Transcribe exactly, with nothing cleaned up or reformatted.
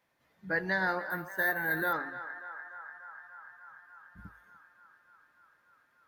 But now I'm sad and alone.